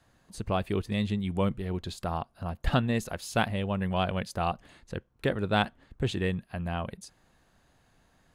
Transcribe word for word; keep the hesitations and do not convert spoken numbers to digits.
supply fuel to the engine, you won't be able to start. And I've done this. I've sat here wondering why it won't start. So get rid of that, push it in, and now it's